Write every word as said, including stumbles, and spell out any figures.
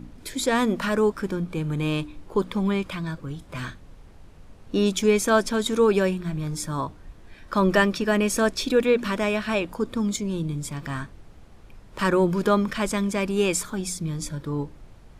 투자한 바로 그 돈 때문에 고통을 당하고 있다. 이 주에서 저주로 여행하면서 건강기관에서 치료를 받아야 할 고통 중에 있는 자가 바로 무덤 가장자리에 서 있으면서도